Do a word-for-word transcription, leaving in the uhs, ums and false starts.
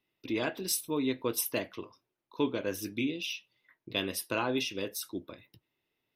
Prijateljstvo je kot steklo, ko ga razbiješ, ga ne spraviš več skupaj.